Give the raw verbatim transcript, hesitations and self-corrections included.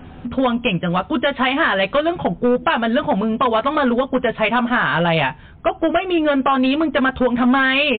ทวงเก่งจังวะกูจะใช้หาอะไรก็เรื่องของกูป่ะมันเรื่องของมึงป่ะวะต้องมารู้ว่ากูจะใช้ทำหาอะไรอ่ะก็กูไม่มีเงินตอนนี้มึงจะมาทวงทำไม